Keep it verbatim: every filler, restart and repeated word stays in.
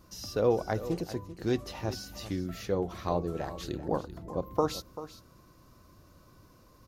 So I think it's a good test to show how they would actually work. But first,